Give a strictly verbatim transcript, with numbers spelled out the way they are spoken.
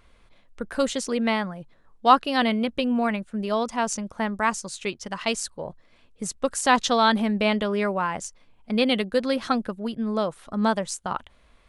Precociously manly, walking on a nipping morning from the old house in Clanbrassil Street to the high school, his book satchel on him bandolier-wise, and in it a goodly hunk of wheaten loaf, a mother's thought.